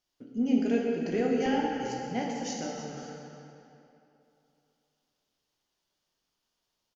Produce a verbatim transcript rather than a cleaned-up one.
Ien grut bedriuw jaan is net ferstannich.